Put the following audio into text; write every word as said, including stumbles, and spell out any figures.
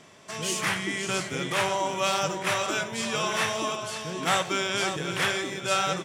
شیر دلاور داره میاد نوه حیدر